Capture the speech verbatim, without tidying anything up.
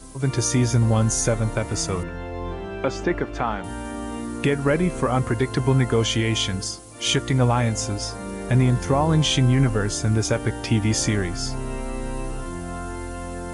Move into Season one's seventh episode. A Stick of Time. Get ready for unpredictable negotiations, shifting alliances, and the enthralling Shin universe in this epic T V series.